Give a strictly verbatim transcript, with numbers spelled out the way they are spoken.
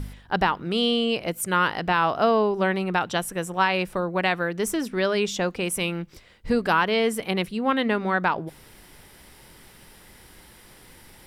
about me. It's not about, oh, learning about Jessica's life or whatever. This is really showcasing who God is. And if you want to know more about